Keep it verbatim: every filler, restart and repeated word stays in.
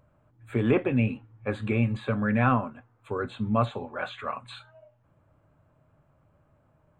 Philippine has gained some renown for its mussel restaurants.